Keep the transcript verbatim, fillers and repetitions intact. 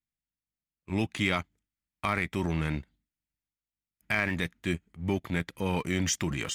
Lukija Ari Turunen. Äänitetty Booknet Oy:n studiosta.